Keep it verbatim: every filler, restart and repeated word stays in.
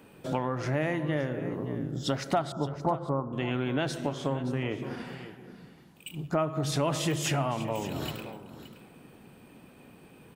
raspoloženje, za šta smo sposobni ili nesposobni, kako se osjećamo.